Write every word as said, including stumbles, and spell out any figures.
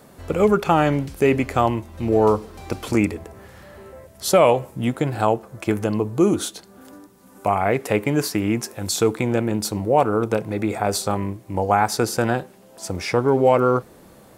but over time they become more depleted. So you can help give them a boost by taking the seeds and soaking them in some water that maybe has some molasses in it, some sugar water,